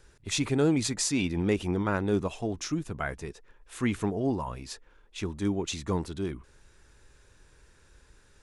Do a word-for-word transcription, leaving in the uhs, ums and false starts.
If she can only succeed in making the man know the whole truth about it, free from all lies, she'll do what she's gone to do.